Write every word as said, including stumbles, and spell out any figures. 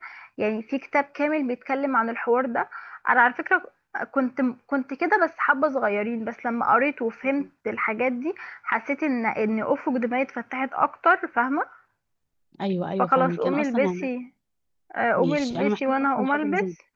يعني في كتاب كامل بيتكلم عن الحوار ده. انا على فكرة كنت كنت كده بس حبة صغيرين، بس لما قريت وفهمت الحاجات دي حسيت ان ان افق دماغي اتفتحت اكتر، فاهمة؟ ايوه ايوه فخلاص فاهمك. انا قومي اصلا يعني البسي، آه، قومي ماشي، انا البسي محتاجه وانا اصلا هقوم حاجه زي البس.